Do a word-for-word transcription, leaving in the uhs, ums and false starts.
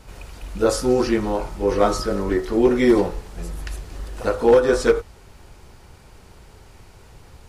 da služimo božanstvenu liturgiju. Također se